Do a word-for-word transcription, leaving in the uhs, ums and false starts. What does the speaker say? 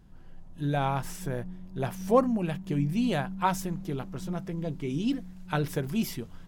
las, eh, las fórmulas que hoy día hacen que las personas tengan que ir al servicio